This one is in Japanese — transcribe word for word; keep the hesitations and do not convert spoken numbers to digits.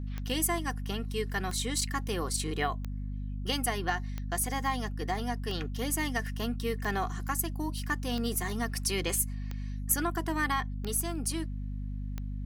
経済学研究科の修士課程を修了。現在は早稲田大学大学院経済学研究科の博士後期課程に在学中です。その傍らにせんじゅう